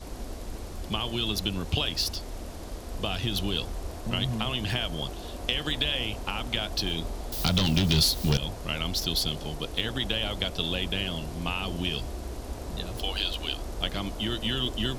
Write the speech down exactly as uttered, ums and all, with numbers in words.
My will has been replaced by his will, right? Mm-hmm. I don't even have one. Every day I've got to, I don't do this well, right? I'm still sinful, but every day I've got to lay down my will yeah. for his will. Like I'm, you're, you're, you're